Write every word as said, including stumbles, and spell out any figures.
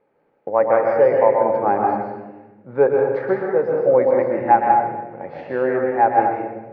Like I say oftentimes, the truth doesn't always make me happy, but I sure am happy